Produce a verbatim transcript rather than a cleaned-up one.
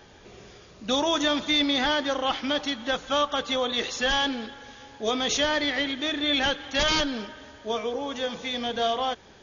دروجا في مهاد الرحمة الدفاقة والإحسان ومشارع البر الهتان، وعروجا في مدارات